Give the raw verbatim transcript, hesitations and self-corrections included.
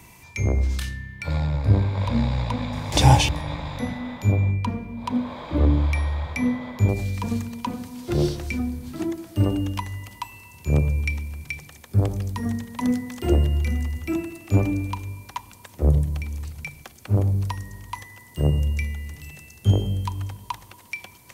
Josh.